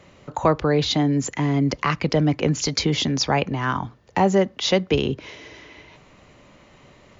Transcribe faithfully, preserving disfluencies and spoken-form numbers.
corporations and academic institutions right now, as it should be.